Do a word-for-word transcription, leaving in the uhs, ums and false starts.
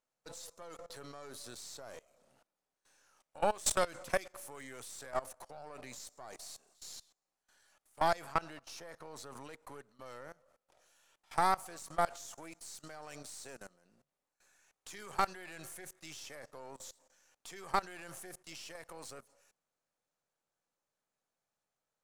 spoke to Moses, saying, also take for yourself quality spices, five hundred shekels of liquid myrrh, half as much sweet-smelling cinnamon, two hundred fifty shekels, two hundred fifty shekels of